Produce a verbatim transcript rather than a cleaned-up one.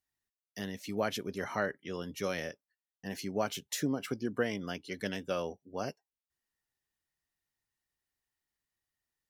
And if you watch it with your heart, you'll enjoy it. And if you watch it too much with your brain, like you're going to go, what?